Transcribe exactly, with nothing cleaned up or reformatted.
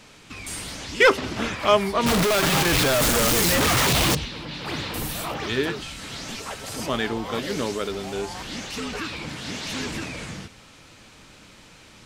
Phew! I'm, I'm glad you did that, bro. Bitch. Come on, Iruka, you know better than this.